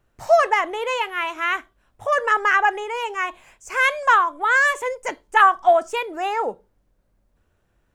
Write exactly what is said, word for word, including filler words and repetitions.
พูดแบบนี้ได้ยังไงฮะพูดมามาแบบนี้ได้ยังไงฉันบอกว่าฉันจะจองโอเชียนวิว